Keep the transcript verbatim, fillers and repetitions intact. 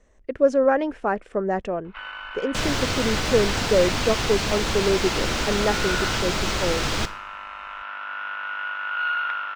It was a running fight from that on. The instant the kiddy turned to go, Jock was onto the leg again, and nothing could shake his hold.